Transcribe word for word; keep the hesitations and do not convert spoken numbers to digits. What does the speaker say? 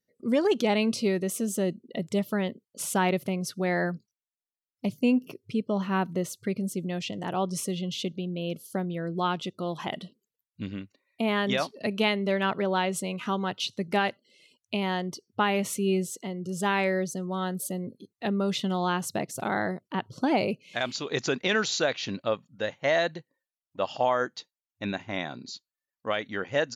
really getting to, this is a, a different side of things where I think people have this preconceived notion that all decisions should be made from your logical head. Mm-hmm. And yep. again, they're not realizing how much the gut and biases and desires and wants and emotional aspects are at play. Absolutely. It's an intersection of the head, the heart, and the hands, right? Your head's